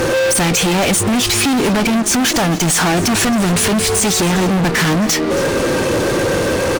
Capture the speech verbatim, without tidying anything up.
Seither ist nicht viel über den Zustand des heute fünfundfünfzigjährigen bekannt.